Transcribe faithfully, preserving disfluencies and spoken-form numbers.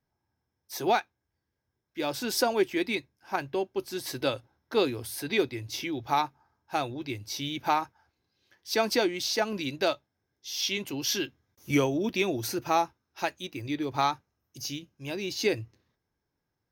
此外，表示尚未决定和都不支持的各有 百分之十六点七五 和 百分之五点七一， 相较于相邻的新竹市有 百分之五点五四 和 一点六六， 以及苗栗县